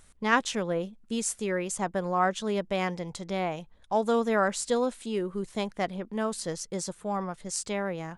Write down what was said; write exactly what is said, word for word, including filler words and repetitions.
Naturally, these theories have been largely abandoned today, although there are still a few who think that hypnosis is a form of hysteria.